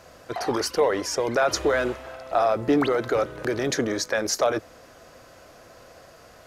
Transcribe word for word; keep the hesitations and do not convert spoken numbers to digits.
to the story. So that's when uh, Beanbird got, got introduced and started